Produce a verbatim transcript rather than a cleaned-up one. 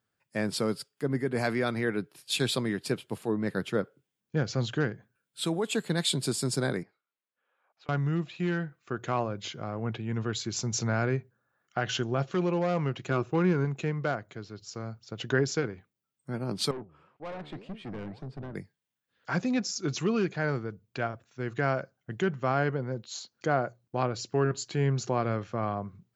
And so it's going to be good to have you on here to share some of your tips before we make our trip. Yeah, sounds great. So what's your connection to Cincinnati? So I moved here for college. I uh, went to University of Cincinnati. I actually left for a little while, moved to California, and then came back because it's uh, such a great city. Right on. So what actually keeps you there in Cincinnati? I think it's it's really kind of the depth. They've got a good vibe, and it's got a lot of sports teams, a lot of um,